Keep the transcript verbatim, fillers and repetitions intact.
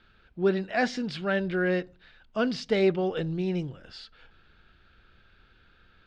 would in essence render it unstable and meaningless.